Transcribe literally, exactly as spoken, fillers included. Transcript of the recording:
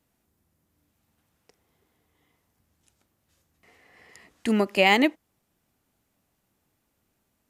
Du må gerne